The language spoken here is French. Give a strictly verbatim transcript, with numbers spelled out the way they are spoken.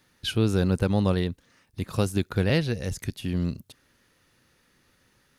choses, notamment dans les, les crosses de collège. Est-ce que tu...